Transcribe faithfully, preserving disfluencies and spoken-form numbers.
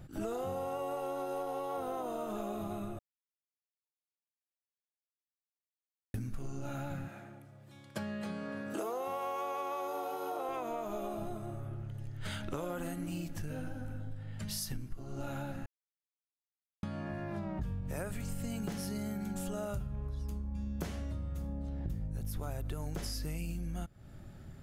Love, simple life. Lord, Lord, I need the simple life. Everything is in flux. That's why I don't say much.